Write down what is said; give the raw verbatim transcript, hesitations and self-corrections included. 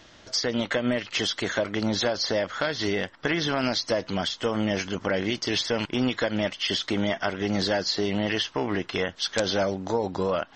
некоммерческих организаций Абхазии призвана стать мостом между правительством и некоммерческими организациями республики, сказал Гогуа.